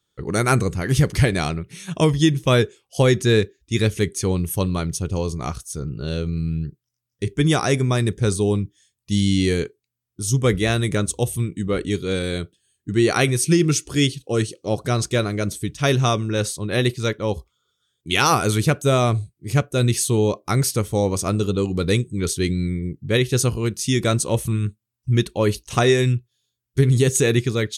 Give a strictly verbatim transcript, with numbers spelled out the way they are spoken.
oder ein anderer Tag, ich habe keine Ahnung. Auf jeden Fall heute die Reflexion von meinem zweitausendachtzehn. Ähm, ich bin ja allgemein eine Person, die super gerne ganz offen über ihre, über ihr eigenes Leben spricht, euch auch ganz gerne an ganz viel teilhaben lässt und ehrlich gesagt auch, ja, also ich habe da, ich habe da nicht so Angst davor, was andere darüber denken, deswegen werde ich das auch jetzt hier ganz offen mit euch teilen. Bin jetzt ehrlich gesagt